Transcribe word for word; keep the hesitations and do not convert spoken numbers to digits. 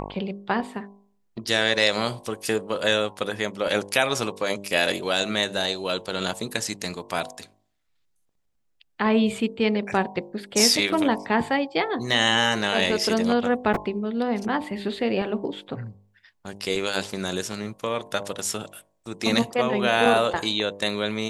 ¿Qué le pasa? Ya veremos, porque eh, por ejemplo, el carro se lo pueden quedar igual, me da igual, pero en la finca sí tengo parte. Ahí sí tiene parte, pues quédese Sí, con la casa y ya. no, no, ahí sí Nosotros tengo nos parte. repartimos lo demás, eso sería lo justo. Ok, pues al final eso no importa, por eso tú tienes Como tu que no abogado importa. y yo tengo el mío.